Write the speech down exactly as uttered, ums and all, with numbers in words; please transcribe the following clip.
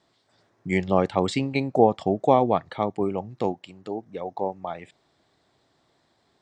原來頭先經過土瓜灣靠背壟道見到有個賣